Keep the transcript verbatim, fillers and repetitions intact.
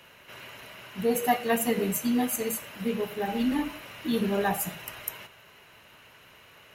De esta clase de enzimas es riboflavina y hidrolasa.